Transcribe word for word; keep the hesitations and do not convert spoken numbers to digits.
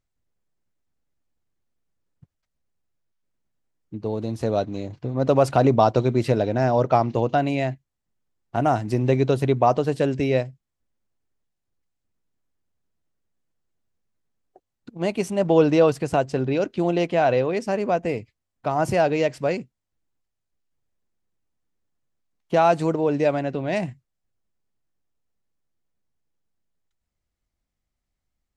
दो दिन से बात नहीं है तो मैं तो बस खाली बातों के पीछे लगना है और काम तो होता नहीं है। है ना, जिंदगी तो सिर्फ बातों से चलती है। तुम्हें किसने बोल दिया उसके साथ चल रही है और क्यों लेके आ रहे हो ये सारी बातें? कहाँ से आ गई एक्स भाई? क्या झूठ बोल दिया मैंने तुम्हें?